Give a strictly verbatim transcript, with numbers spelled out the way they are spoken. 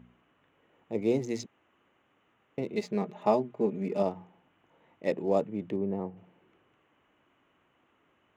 Against this is not how good we are at what we do now.